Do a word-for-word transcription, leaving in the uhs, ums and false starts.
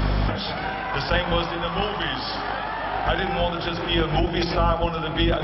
The same was in the movies. I didn't want to just be a movie star, I wanted to be a